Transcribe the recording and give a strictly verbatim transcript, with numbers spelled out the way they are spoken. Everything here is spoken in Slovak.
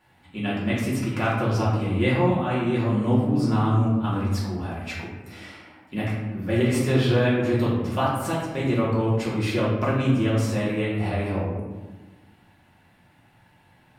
Inak mexický kartel zabije jeho aj jeho novú známu americkú herečku. Inak vedeli ste, že už je to dvadsaťpäť rokov, čo vyšiel prvý diel série Harryho.